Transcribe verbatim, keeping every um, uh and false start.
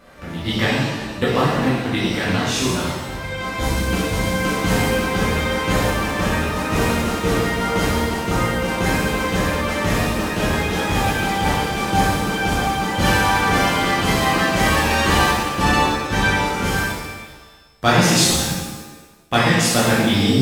Pendidikan, Departemen Pendidikan Nasional. Para siswa, pada kesempatan ini